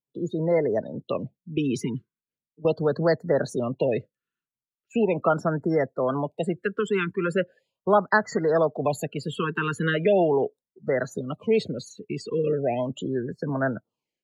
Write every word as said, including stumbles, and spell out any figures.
yhdeksänkymmentäneljä niin ton biisin Wet Wet Wet-version toi suuren kansan tietoon, mutta sitten tosiaan kyllä se Love Actually-elokuvassakin se soi tällaisena jouluversiona, Christmas is all around you, semmoinen